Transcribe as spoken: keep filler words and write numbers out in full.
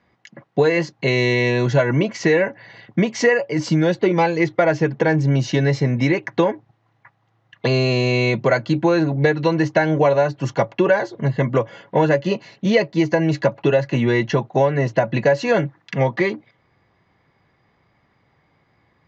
Puedes eh, usar Mixer. Mixer, si no estoy mal, es para hacer transmisiones en directo. Eh, por aquí puedes ver dónde están guardadas tus capturas. Un ejemplo, vamos aquí y aquí están mis capturas que yo he hecho con esta aplicación. Ok.